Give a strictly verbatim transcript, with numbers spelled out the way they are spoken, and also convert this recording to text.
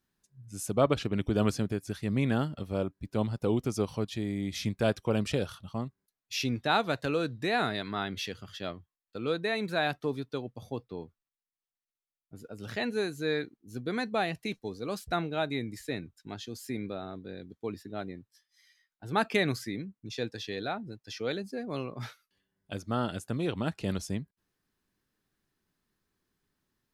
זה סבבה שבנקודה מסוימת צריך ימינה, אבל פתאום הטעות הזו יכול להיות שהיא שינתה את כל ההמשך, נכון? שינתה, ואתה לא יודע מה ההמשך עכשיו. אתה לא יודע אם זה היה טוב יותר או פחות טוב. אז, אז לכן זה, זה, זה באמת בעייתי פה, זה לא סתם gradient descent, מה שעושים בפוליסי gradient. אז מה כן עושים? נשאלת השאלה, אתה שואל את זה או לא? אז מה, אז תמיר, מה כן עושים?